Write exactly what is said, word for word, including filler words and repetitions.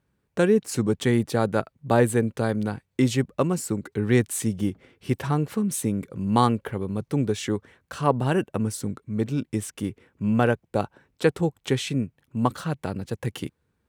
ꯇꯔꯦꯠ ꯁꯨꯕ ꯆꯍꯤꯆꯥꯗ ꯕꯥꯏꯖꯦꯟꯇꯥꯏꯟꯅ ꯏꯖꯤꯞ ꯑꯃꯁꯨꯡ ꯔꯦꯗ ꯁꯤꯒꯤ ꯍꯤꯊꯥꯡꯐꯝꯁꯤꯡ ꯃꯥꯡꯈ꯭ꯔꯕ ꯃꯇꯨꯡꯗꯁꯨ ꯈꯥ ꯚꯥꯔꯠ ꯑꯃꯁꯨꯡ ꯃꯤꯗꯜ ꯏꯁꯠꯀꯤ ꯃꯔꯛꯇ ꯆꯠꯊꯣꯛ ꯆꯠꯁꯤꯟ ꯃꯈꯥ ꯇꯥꯅ ꯆꯠꯊꯈꯤ꯫